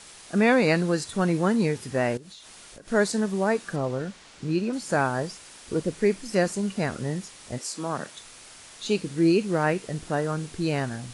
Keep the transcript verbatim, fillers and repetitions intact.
Marion was twenty-one years of age, a person of light color, medium size, with a prepossessing countenance, and smart. She could read, write, and play on the piano.